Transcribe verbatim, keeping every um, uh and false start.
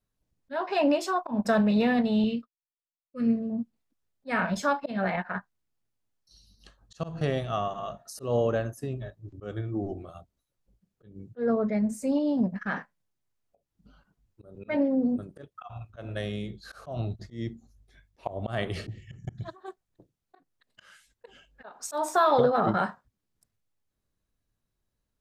แล้วเพลงที่ชอบของจอห์นเมเยอร์นี้คุณอย่างชอบเพลงอะไรอะคะชอบเพลงเอ่อ Slow Dancing at Berlin Room อะครับเป็น Slow Dancing ค่ะเหมือนเป็น เหมือนเต้นรำกันในห้องที่เผาไหม้ แบบเศร้าๆหรืปกติอเปล่าคะ